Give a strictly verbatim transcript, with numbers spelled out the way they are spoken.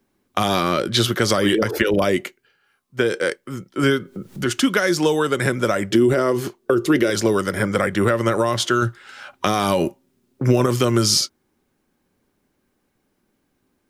uh, just because I, I feel like the, uh, the there's two guys lower than him that I do have, or three guys lower than him that I do have on that roster. Uh, one of them is